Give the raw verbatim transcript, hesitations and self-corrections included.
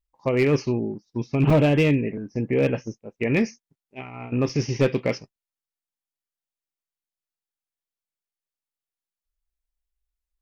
jodido su, su zona horaria en el sentido de las estaciones. Ah, no sé si sea tu caso.